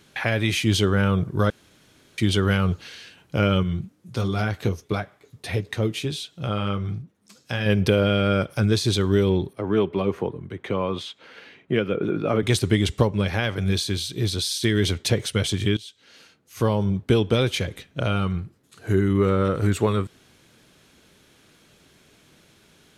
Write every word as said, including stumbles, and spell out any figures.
had issues around right issues around um, the lack of black head coaches, um, and uh, and this is a real a real blow for them because, you know, the, I guess the biggest problem they have in this is is a series of text messages from Bill Belichick, um, who uh, who's one of